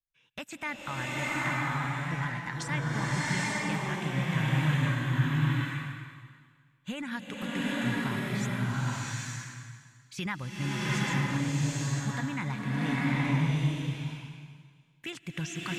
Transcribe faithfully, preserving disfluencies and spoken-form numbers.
Etsitään aidetta, puhalletaan saippuakutia ja rakennetaan maja. Heinähattu otti hetken kaupasta. Sinä voit mennä käsisuulle, mutta minä lähden leikkimään. Vilttitossu